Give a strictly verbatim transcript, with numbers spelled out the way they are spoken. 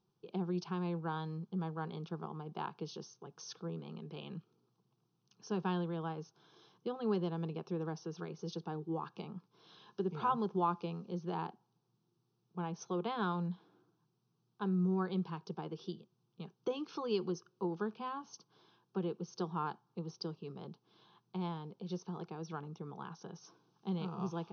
every time I run in my run interval, my back is just like screaming in pain. So I finally realized the only way that I'm going to get through the rest of this race is just by walking. But the yeah. problem with walking is that when I slow down, I'm more impacted by the heat. You know, thankfully it was overcast, but it was still hot. It was still humid. And it just felt like I was running through molasses. And it oh. was like